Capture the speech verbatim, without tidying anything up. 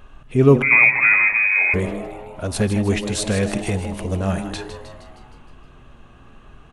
He looked and said he wished to stay at the inn for the night.